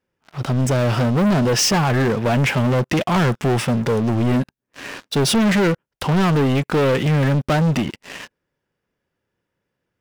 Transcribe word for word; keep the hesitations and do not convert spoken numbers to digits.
他们在很温暖的夏日完成了第二部分的录音。所以虽然是同样的一个音乐人班底，